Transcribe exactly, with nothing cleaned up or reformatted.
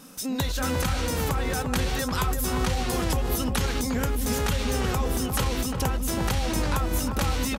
Nicht antanken, feiern mit dem Affen-Logo, schubsen, drücken, hüpfen, springen, rausen, sausen, tanzen, Bogen, Atzen, Party,